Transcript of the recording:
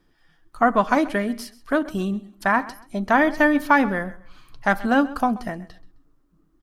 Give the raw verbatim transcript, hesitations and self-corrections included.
Carbohydrates, protein, fat, and dietary fiber have low content.